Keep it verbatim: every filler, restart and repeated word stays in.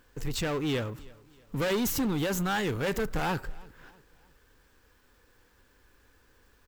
— отвечал Иов. «Воистину, я знаю, это так».